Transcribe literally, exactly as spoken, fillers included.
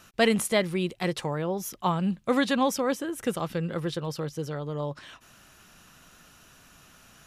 but instead read editorials on original sources, because often original sources are a little